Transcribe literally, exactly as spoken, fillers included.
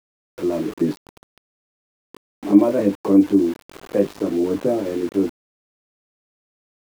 calamities. My mother had gone to fetch some water and it was